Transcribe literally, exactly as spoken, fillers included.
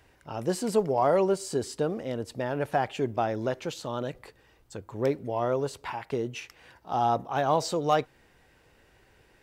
Uh, this is a wireless system, and it's manufactured by Letrasonic. It's a great wireless package. Uh, I also like